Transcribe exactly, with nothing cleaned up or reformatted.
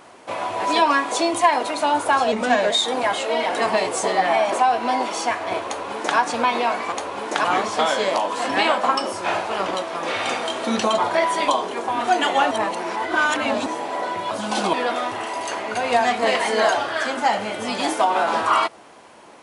不用啊，青菜我就说稍微焖个十秒、十五秒就可以吃了。哎，稍微焖一下，哎，然后请慢用。好，谢谢。没有汤匙，不能喝汤。这个汤再吃就放。不能完全。妈的！吃了吗？可以啊，可以吃了。青菜可以吃，已经熟了。